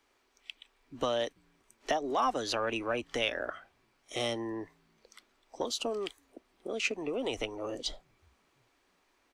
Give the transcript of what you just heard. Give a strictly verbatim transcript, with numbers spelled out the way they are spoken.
But that lava's already right there, and glowstone really shouldn't do anything to it.